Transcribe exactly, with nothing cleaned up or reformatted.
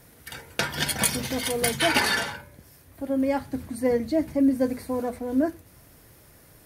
Yumuşak olacak. Fırını yaktık güzelce. Temizledik sonra fırını.